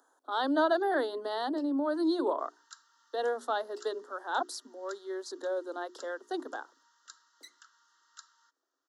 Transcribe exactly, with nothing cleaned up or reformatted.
I'm not a marrying man any more than you are. Better if I had been, perhaps, more years ago than I care to think about.